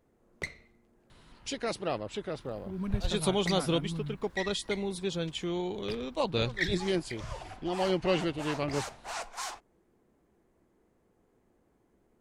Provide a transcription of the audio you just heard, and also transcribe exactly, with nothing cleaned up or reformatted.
Przykra sprawa, przykra sprawa. W razie co można zrobić, to tylko podać temu zwierzęciu wodę. No, nic więcej. Na moją prośbę tutaj pan go